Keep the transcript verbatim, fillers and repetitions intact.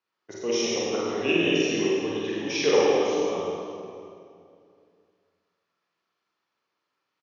Источником вдохновения и силы в ходе текущей работы суда.